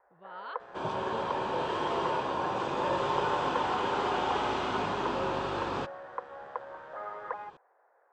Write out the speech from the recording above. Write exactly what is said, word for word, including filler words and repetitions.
वाह।